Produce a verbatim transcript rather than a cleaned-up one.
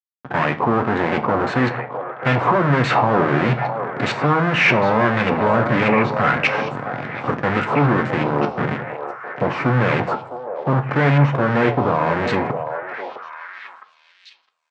I quarters of the policies, and from this hole the sun shone in a bright yellow patch upon the figure of the orphan, as she knelt and clenched her naked arms in